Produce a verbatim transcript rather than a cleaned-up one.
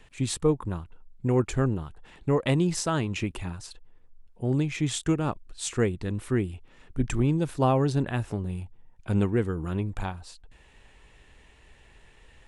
She spoke not, nor turned not, nor any sign she cast. Only she stood up, straight and free, between the flowers in Athelney and the river running past.